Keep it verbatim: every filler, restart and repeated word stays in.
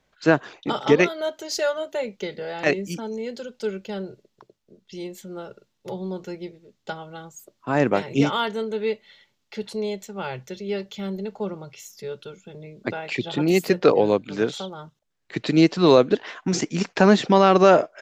Mesela A- Ama gerek anlattığın şey ona denk geliyor. Yani yani i- insan niye durup dururken bir insana olmadığı gibi davransın? hayır bak Yani ya ilk ardında bir kötü niyeti vardır ya kendini korumak istiyordur. Hani bak, belki kötü rahat niyeti de hissetmiyordur olabilir. falan. Kötü niyeti de olabilir. Ama mesela ilk tanışmalarda